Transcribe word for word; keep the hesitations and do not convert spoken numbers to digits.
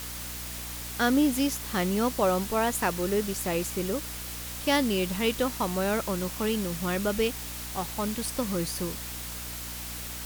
আমি যি স্থানীয় পৰম্পৰা চাবলৈ বিচাৰিছিলো সেয়া নিৰ্ধাৰিত সময়ৰ অনুসৰি নোহোৱাৰ বাবে অসন্তুষ্ট হৈছোঁ।